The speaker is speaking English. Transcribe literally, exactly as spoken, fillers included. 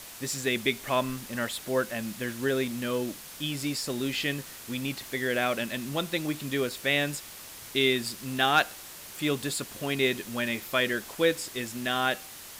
This is a big problem in our sport, and there's really no easy solution. We need to figure it out. And, and one thing we can do as fans is not feel disappointed when a fighter quits, is not